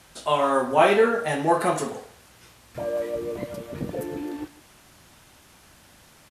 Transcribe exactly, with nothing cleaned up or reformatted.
are wider and more comfortable.